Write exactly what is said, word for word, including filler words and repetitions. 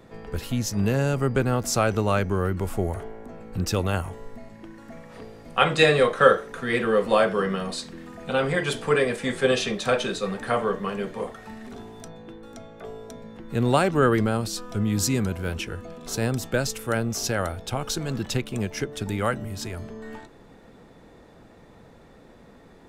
but he's never been outside the library before, until now. I'm Daniel Kirk, creator of Library Mouse, and I'm here just putting a few finishing touches on the cover of my new book. In Library Mouse, a museum adventure, Sam's best friend Sarah talks him into taking a trip to the art museum.